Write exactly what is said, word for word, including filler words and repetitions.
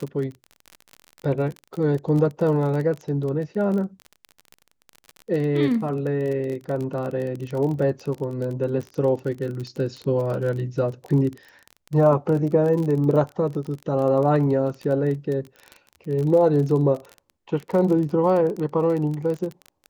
poi per eh, contattare una ragazza indonesiana e Mm. farle cantare, diciamo, un pezzo con delle strofe che lui stesso ha realizzato. Quindi mi ha praticamente imbrattato tutta la lavagna, sia lei che, che Mario, insomma, cercando di trovare le parole in inglese